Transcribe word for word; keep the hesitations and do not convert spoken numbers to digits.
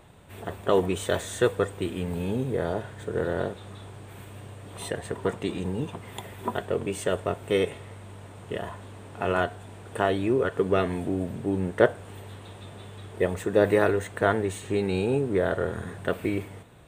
atau bisa seperti ini ya saudara, bisa seperti ini atau bisa pakai ya alat kayu atau bambu buntet yang sudah dihaluskan di sini biar, tapi